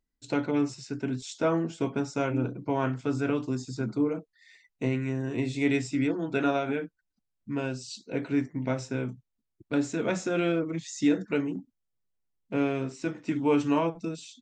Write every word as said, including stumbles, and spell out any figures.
estou a acabar a licenciatura de Gestão, estou a pensar eh, para o ano fazer outra licenciatura em eh, Engenharia Civil, não tem nada a ver, mas acredito que vai ser, vai ser, vai ser eh, beneficente para mim. Uh, sempre tive boas notas,